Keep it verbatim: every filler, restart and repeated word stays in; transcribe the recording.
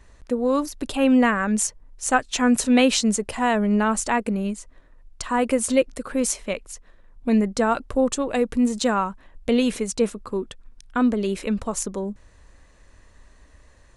The wolves became lambs. Such transformations occur in last agonies. Tigers lick the crucifix. When the dark portal opens ajar, belief is difficult, unbelief impossible.